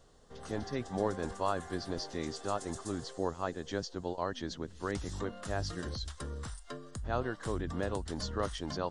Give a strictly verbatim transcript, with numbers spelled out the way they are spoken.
Can take more than five business days. Includes four height adjustable arches with brake equipped casters. Powder coated metal constructions.